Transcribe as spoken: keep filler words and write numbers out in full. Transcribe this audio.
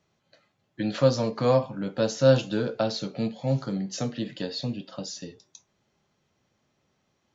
Une fois encore, le passage de à se comprend comme une simplification du tracé.